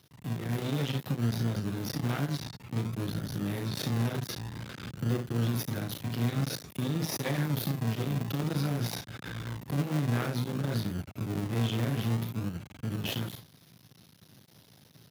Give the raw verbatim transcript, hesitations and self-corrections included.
E aí a gente começa nas grandes cidades, depois nas médias cidades, depois nas cidades pequenas e encerra o cinco G em todas as comunidades do Brasil. O I B G E, junto com o Ministério